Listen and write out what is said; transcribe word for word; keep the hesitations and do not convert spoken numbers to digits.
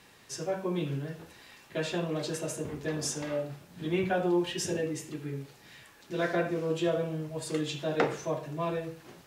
Să facă o minune, ca și anul acesta să putem să primim cadouri și să le distribuim. De la cardiologie avem o solicitare foarte mare,